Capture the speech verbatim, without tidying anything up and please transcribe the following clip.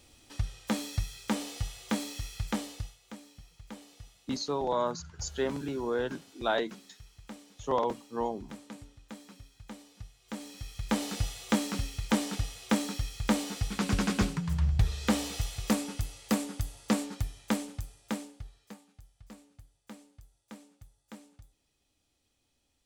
Piso was extremely well liked throughout Rome.